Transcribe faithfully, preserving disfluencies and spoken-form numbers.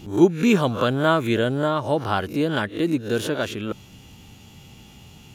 गुब्बी हंपन्ना वीरन्ना हो भारतीय नाट्य दिग्दर्शक आशिल्लो.